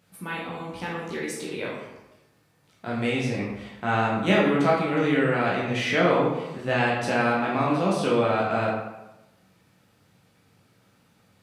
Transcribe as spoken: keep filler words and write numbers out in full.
my own piano theory studio. Amazing. Um, yeah, we were talking earlier uh, in the show that uh, my mom was also a, a